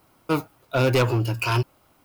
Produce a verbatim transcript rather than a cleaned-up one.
เออเดี๋ยวผมจัดการ